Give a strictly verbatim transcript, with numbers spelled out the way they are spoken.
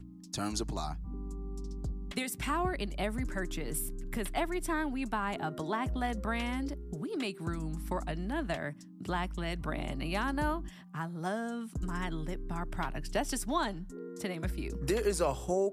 Terms apply. There's power in every purchase, because every time we buy a Black-led brand, we make room for another Black-led brand. And y'all know I love my lip bar products. That's just one, to name a few. There is a whole